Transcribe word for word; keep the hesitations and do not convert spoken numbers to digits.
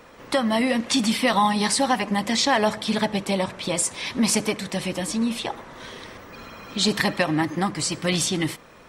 Tom a eu un petit différend hier soir avec Natacha alors qu'ils répétaient leur pièce. Mais c'était tout à fait insignifiant. J'ai très peur maintenant que ces policiers ne...